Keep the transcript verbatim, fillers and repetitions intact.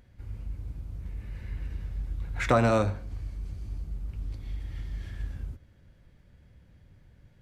Steiner,